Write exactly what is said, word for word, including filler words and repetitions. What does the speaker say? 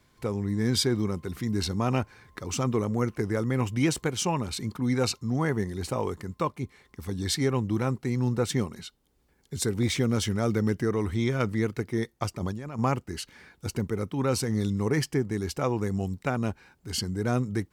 estadounidense durante el fin de semana, causando la muerte de al menos diez personas, incluidas nueve en el estado de Kentucky, que fallecieron durante inundaciones. El Servicio Nacional de Meteorología advierte que hasta mañana martes las temperaturas en el noreste del estado de Montana descenderán de